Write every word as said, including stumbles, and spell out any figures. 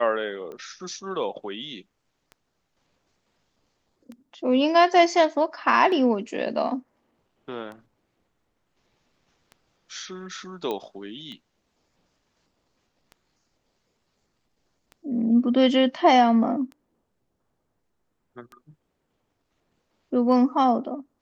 这个诗诗的回忆。就应该在线索卡里，我觉得。对。诗诗的回忆。嗯，不对，这是太阳门。嗯。有问号的。